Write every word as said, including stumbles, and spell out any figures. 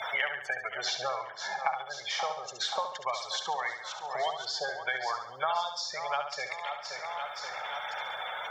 everything but this note. And then he showed us, he spoke to us a story, one that said they were not seeing an uptick.